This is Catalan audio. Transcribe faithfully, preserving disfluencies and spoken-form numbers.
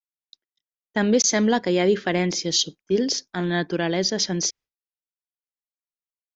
També sembla que hi ha diferències subtils en la naturalesa essencial.